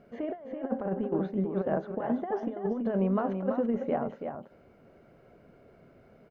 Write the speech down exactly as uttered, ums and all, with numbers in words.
cera, perdius, llibres, guatlles i alguns animals perjudicials.